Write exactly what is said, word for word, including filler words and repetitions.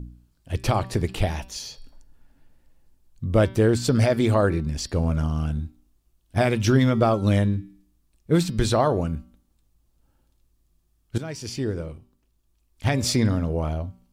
I talk to the cats. But there's some heavy-heartedness going on. I had a dream about Lynn. It was a bizarre one. It was nice to see her, though. Hadn't seen her in a while.